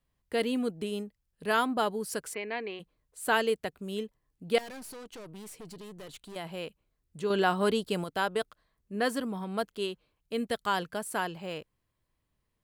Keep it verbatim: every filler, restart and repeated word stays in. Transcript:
کریم الدین رام بابو سکسینہ نے سال تکمیل گیارہ سو چوبیس ہجری درج کیا ہے جو لاہوری کے مطابق نذر محمد کے انتقال کا سال ہے۔